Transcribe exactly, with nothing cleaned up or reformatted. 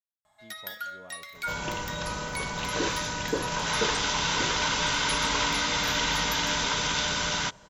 default U I page.